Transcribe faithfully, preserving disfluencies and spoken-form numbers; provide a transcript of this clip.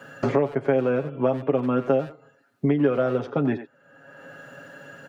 Rockefeller van prometre millorar les condicions